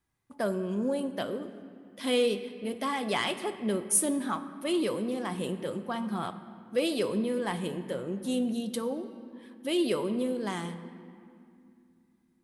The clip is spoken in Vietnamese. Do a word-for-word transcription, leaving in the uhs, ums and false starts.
từng nguyên tử thì người ta giải thích được sinh học, ví dụ như là hiện tượng quang hợp, ví dụ như là hiện tượng chim di trú, ví dụ như là